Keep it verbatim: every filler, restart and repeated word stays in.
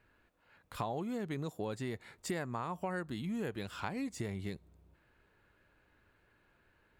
烤月饼的伙计见麻花比月饼还坚硬，